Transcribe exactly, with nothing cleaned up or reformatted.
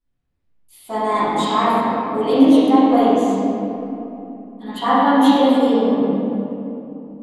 فانا مش عارفه، والانجليش بتاعي كويس. انا مش عارفه بقى المشكله فين.